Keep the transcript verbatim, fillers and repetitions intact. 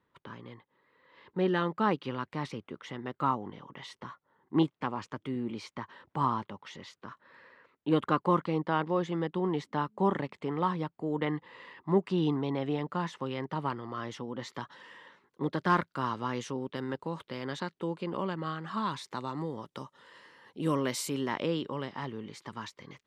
Tainen. Meillä on kaikilla käsityksemme kauneudesta, mittavasta tyylistä, paatoksesta, jotka korkeintaan voisimme tunnistaa korrektin lahjakkuuden mukiin menevien kasvojen tavanomaisuudesta, mutta tarkkaavaisuutemme kohteena sattuukin olemaan haastava muoto, jolle sillä ei ole älyllistä vastinetta.